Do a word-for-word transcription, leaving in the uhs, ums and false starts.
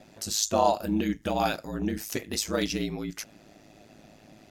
to start a new diet or a new fitness regime, or you've